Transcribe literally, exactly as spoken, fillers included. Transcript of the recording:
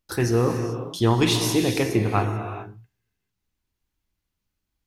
Trésor qui enrichissait la cathédrale.